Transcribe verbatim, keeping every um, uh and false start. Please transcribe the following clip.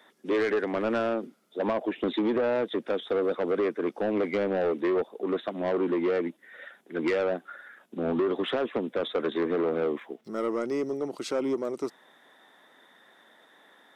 ډېر ډېر مننه. زما خوشنصیبي ده چې تاسو سره د خبرې اترې کوم لګیم او د ولسم اوري لګیا وي لګیا ده نو ډېر خوشحال شوم تاسو سره چې هلو هلو شو. مهرباني موږ هم خوشحال یو. مانته